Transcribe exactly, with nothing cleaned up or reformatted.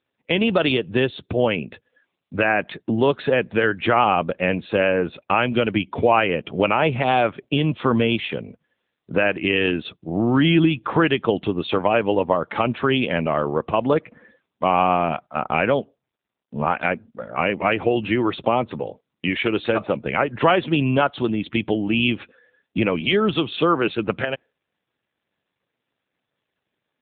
Anybody at this point that looks at their job and says, I'm going to be quiet when I have information that is really critical to the survival of our country and our republic, uh, I don't, I, I, I hold you responsible. You should have said something. It drives me nuts when these people leave, you know, years of service at the Pentagon.